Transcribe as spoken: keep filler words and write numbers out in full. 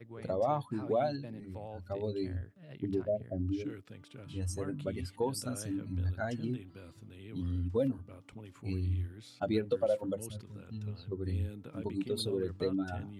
trabajo igual, eh, acabo de, de llegar también y hacer varias cosas en, en la calle y bueno, eh, abierto para conversar contigo sobre un poquito sobre el tema